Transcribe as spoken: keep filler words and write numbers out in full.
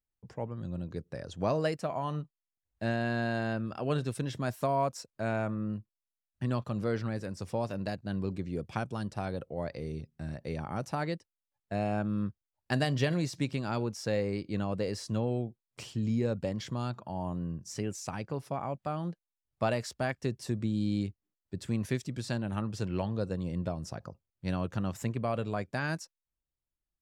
problem. I'm going to get there as well later on. Um, I wanted to finish my thoughts, um, you know, conversion rates and so forth, and that then will give you a pipeline target or a uh, A R R target. Um, and then generally speaking, I would say, you know, there is no clear benchmark on sales cycle for outbound, but I expect it to be between fifty percent and one hundred percent longer than your inbound cycle. You know, kind of think about it like that.